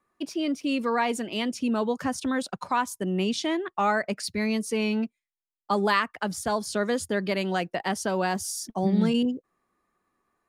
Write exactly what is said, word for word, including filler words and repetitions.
A T and T, Verizon, and T-Mobile customers across the nation are experiencing a lack of self-service. They're getting like the S O S only